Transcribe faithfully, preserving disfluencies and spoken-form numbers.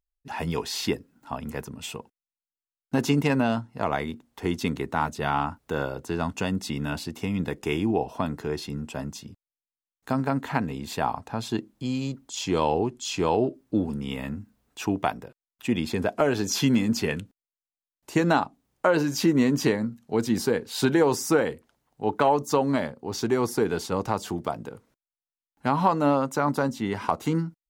很有限，好，应该这么说。那今天呢，要来推荐给大家的这张专辑呢，是天韵的《给我换颗心》专辑。刚刚看了一下，它是一九九五年出版的，距离现在二十七年前。天哪，二十七年前我几岁？十六岁，我高中耶，我十六岁的时候他出版的。然后呢，这张专辑好听，